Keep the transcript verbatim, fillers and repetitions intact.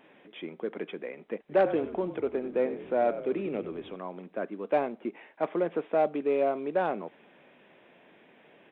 cinque precedente. Dato in controtendenza a Torino, dove sono aumentati i votanti, affluenza stabile a Milano.